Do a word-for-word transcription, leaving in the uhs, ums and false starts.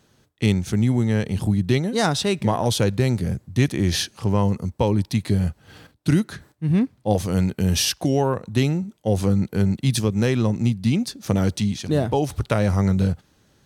in vernieuwingen, in goede dingen. Ja, zeker. Maar als zij denken, dit is gewoon een politieke truc... Mm-hmm. Of een, een score ding. Of een, een iets wat Nederland niet dient. Vanuit die zeg maar, ja. bovenpartijen hangende